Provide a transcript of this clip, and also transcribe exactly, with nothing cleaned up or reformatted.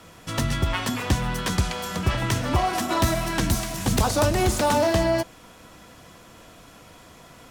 Masonisa, eh.